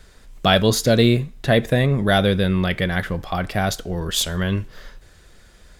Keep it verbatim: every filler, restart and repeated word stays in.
Bible study type thing rather than like an actual podcast or sermon.